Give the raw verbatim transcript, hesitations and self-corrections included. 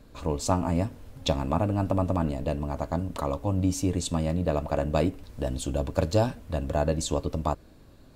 Khairul sang ayah jangan marah dengan teman-temannya dan mengatakan kalau kondisi Rismayani dalam keadaan baik dan sudah bekerja dan berada di suatu tempat.